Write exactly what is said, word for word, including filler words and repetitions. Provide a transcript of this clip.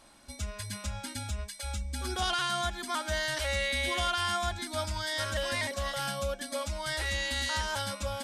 Ndora oti mabe, ndora oti gomwe, ndora oti gomwe.